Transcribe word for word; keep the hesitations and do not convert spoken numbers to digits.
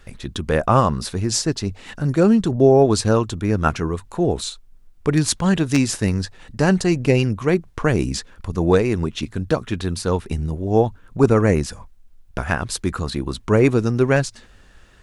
to bear arms for his city, and going to war was held to be a matter of course. But in spite of these things, Dante gained great praise for the way in which he conducted himself in the war with Arezzo, perhaps because he was braver than the rest,